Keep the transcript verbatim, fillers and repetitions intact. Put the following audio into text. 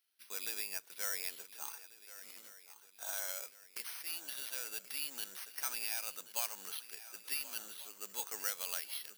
We're living at the very end of time. Uh, it seems as though the demons are coming out of the bottomless pit, the demons of the book of Revelation.